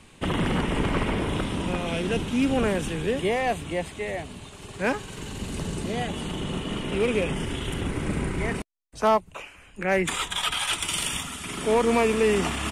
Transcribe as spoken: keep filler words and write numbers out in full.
এইবিলাক কি বনাই আছে বে? গ্যাস গ্যাস কেন? হ্যাঁ গ্যাস ইউর গ্যাস গ্যাস সব গাইস কোর ঘুমাই দিলে